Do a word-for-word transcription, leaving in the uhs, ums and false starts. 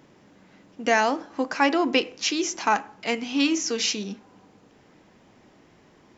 Dell Hokkaido Baked Cheese Tart and Hei Sushi